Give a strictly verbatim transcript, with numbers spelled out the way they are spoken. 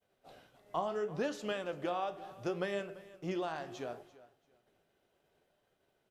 Honor this man of God, the man Elijah.